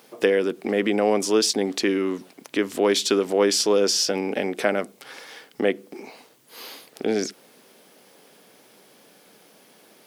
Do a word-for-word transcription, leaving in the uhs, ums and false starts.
there that maybe no one's listening to, give voice to the voiceless, and, and kind of make